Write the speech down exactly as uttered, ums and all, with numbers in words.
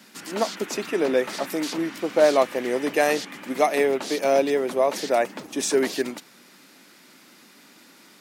Not particularly. I think we prepare like any other game. We got here a bit earlier as well today, just so we can